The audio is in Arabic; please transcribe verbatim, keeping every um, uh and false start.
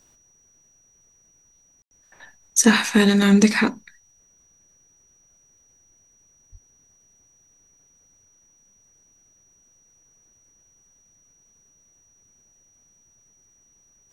صح فعلا عندك حق.